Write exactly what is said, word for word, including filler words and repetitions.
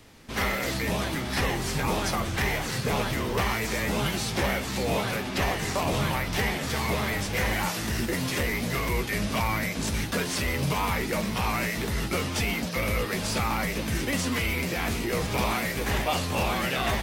It's me that you'll find a part of